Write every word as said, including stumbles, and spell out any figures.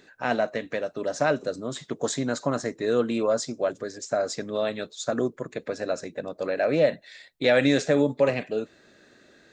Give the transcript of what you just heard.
a las temperaturas altas, ¿no? Si tú cocinas con aceite de olivas, igual pues estás haciendo daño a tu salud porque pues el aceite no tolera bien. Y ha venido este boom, por ejemplo,